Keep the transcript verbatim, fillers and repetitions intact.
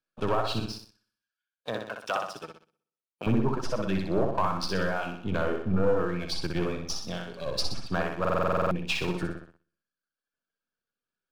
the Russians have, have done to them. And when you look at some of these war crimes around, you know, murdering of civilians, you know, uh, systematic murdering of children,